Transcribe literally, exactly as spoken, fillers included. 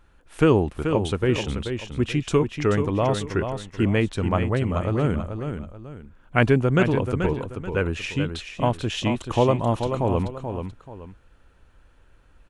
filled with observations which he took during the last trip he made to Manyuema alone. And in the middle of the book there is sheet after sheet, column after column,